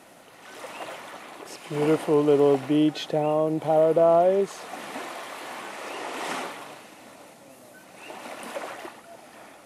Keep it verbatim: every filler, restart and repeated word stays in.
This beautiful little beach town paradise.